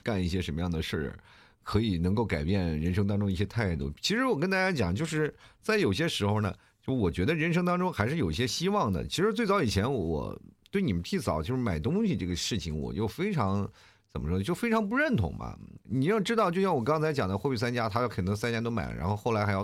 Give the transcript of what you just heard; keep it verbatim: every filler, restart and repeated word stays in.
干一些什么样的事儿，可以能够改变人生当中一些态度。其实我跟大家讲，就是在有些时候呢，就我觉得人生当中还是有一些希望的。其实最早以前我对你们替嫂就是买东西这个事情，我就非常怎么说，就非常不认同吧。你要知道，就像我刚才讲的货币三家，他可能三家都买了，然后后来还要